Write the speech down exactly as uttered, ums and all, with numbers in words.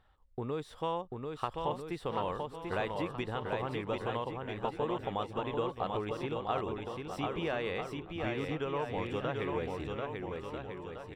ঊনৈছশ সাতষষ্ঠি চনৰ ৰাজ্যিক বিধানসভা নিৰ্বাচনত সকলো সমাজবাদী দল আঁতৰিছিল আৰু চি পি আইয়ে বিৰোধী দলৰ মৰ্যাদা হেৰুৱাইছিল।